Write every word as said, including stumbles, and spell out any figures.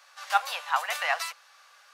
咁然後咧就有時。